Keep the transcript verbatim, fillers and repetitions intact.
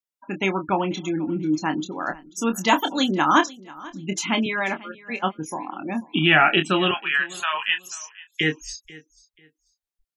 that they were going to do an Evening Ten tour. So it's definitely not the ten year anniversary of the song. Yeah, it's a little weird. So it's, it's, it's,